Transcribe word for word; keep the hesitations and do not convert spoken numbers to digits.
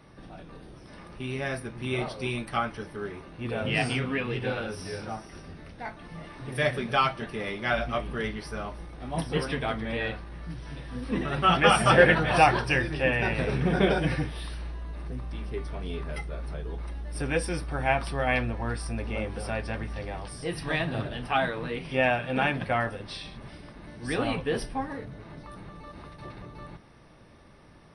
He has the P H D in Contra three. He does. Yeah, he really he does. does. Yeah. Doctor K. Exactly, Doctor K. You gotta upgrade yourself. I'm also Mister Doctor K. Mister Doctor K. I think D K twenty-eight has that title. So this is perhaps where I am the worst in the game, besides everything else. It's random entirely. Yeah, and I'm garbage. Really? So. This part?